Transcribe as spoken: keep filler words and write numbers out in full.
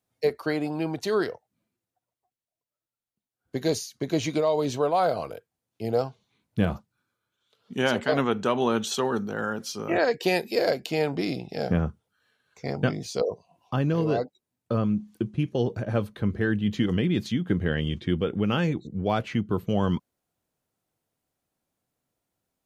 at creating new material because because you can always rely on it, you know? Yeah. Yeah, so, kind of a double-edged sword there. It's uh, Yeah, it can yeah, it can be. Yeah. yeah. Can now, be so. I know that I, um, people have compared you to, or maybe it's you comparing you to, but when I watch you perform